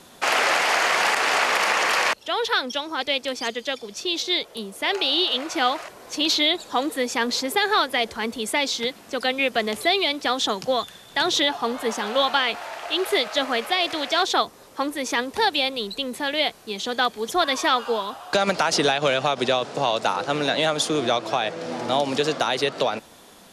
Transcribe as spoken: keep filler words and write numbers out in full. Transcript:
中场中华队就挟着这股气势，以三比一赢球。其实洪子祥十三号在团体赛时就跟日本的森原交手过，当时洪子祥落败，因此这回再度交手。 洪子祥特别拟定策略，也收到不错的效果。跟他们打起来回的话比较不好打，他们俩因为他们速度比较快，然后我们就是打一些短。